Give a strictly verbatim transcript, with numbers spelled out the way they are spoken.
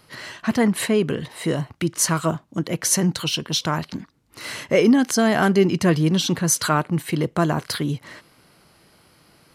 hat ein Faible für bizarre und exzentrische Gestalten. Erinnert sei an den italienischen Kastraten Philippe Ballatri.